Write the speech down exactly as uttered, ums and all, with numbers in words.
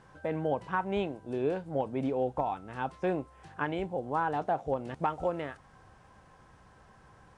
เป็นโหมดภาพนิ่งหรือโหมดวิดีโอก่อนนะครับซึ่งอันนี้ผมว่าแล้วแต่คนนะบางคนเนี่ย